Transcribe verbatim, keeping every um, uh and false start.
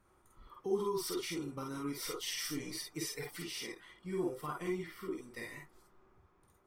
Although searching binary search trees is efficient, you won't find any fruit in there.